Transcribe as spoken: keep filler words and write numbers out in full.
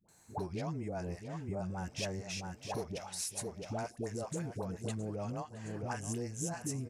کجا میبره و منشأش کجاست. و اضافه میکنه که مولانا از لذت این